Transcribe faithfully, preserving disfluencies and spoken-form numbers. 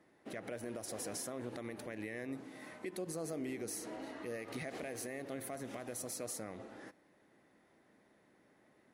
que é a presidente da associação, juntamente com a Eliane, e todas as amigas é, que representam e fazem parte dessa associação.